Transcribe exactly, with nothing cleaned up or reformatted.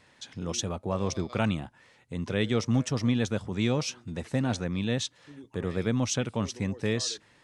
los evacuados de Ucrania, entre ellos muchos miles de judíos, decenas de miles, pero debemos ser conscientes